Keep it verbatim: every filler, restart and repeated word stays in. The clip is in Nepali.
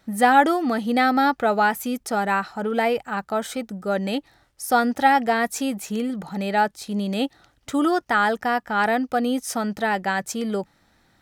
जाडो महिनामा प्रवासी चराहरूलाई आकर्षित गर्ने सन्त्रागाछी झिल भनेर चिनिने ठुलो तालका कारण पनि सन्त्रागाछी लोकप्रिय छ।